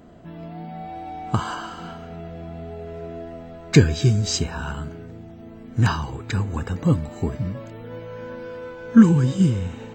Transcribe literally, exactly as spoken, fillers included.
啊，这音响绕着我的梦魂，落叶